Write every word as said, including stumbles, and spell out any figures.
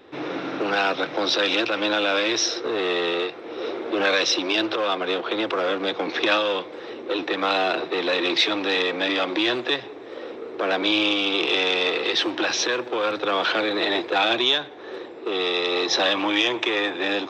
Una responsabilidad también a la vez, eh, un agradecimiento a María Eugenia por haberme confiado el tema de la Dirección de Medio Ambiente. Para mí eh, es un placer poder trabajar en, en esta área. Eh, saben muy bien que desde el